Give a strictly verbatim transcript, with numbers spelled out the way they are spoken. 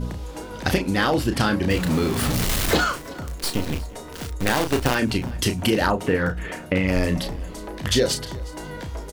I think now's the time to make a move. Excuse me. Now's the time to, to get out there and just